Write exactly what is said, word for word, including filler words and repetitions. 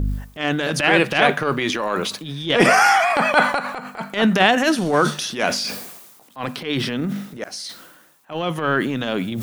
And that's that, great if that, Jack Kirby is your artist. Yes. And that has worked. Yes. On occasion. Yes. However, you know, you